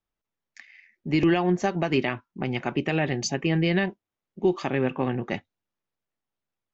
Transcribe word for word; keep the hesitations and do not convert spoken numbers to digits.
Diru-laguntzak badira, baina kapitalaren zati handiena guk jarri beharko genuke.